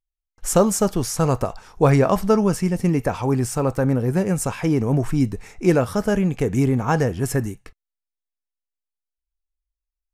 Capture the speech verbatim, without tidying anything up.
صلصة السلطة، وهي أفضل وسيلة لتحويل السلطة من غذاء صحي ومفيد إلى خطر كبير على جسدك.